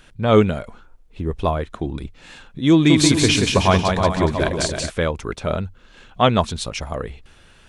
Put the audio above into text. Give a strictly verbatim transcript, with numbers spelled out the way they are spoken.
"No, no," he replied coolly. "You'll leave sufficient behind to cover your debts if you fail to return. I'm not in such a hurry."